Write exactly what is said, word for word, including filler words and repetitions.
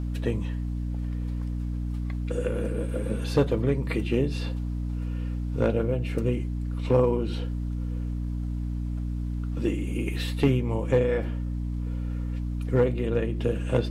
uh, set of linkages that eventually close the steam or air regulator as